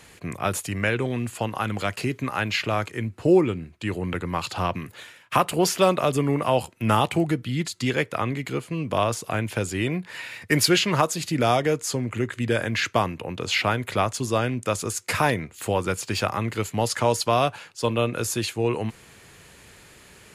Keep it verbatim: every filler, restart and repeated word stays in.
als die Meldungen von einem Raketeneinschlag in Polen die Runde gemacht haben. Hat Russland also nun auch NATO-Gebiet direkt angegriffen? War es ein Versehen? Inzwischen hat sich die Lage zum Glück wieder entspannt und es scheint klar zu sein, dass es kein vorsätzlicher Angriff Moskaus war, sondern es sich wohl um